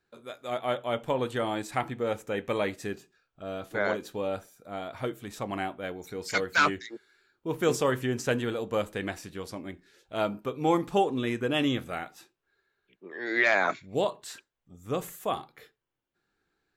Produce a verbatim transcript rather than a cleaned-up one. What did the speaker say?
I, I, I apologise. Happy birthday, belated, uh, for yeah. what it's worth. Uh, hopefully someone out there will feel sorry for you. We'll feel sorry for you and send you a little birthday message or something. Um, but more importantly than any of that, yeah. what the fuck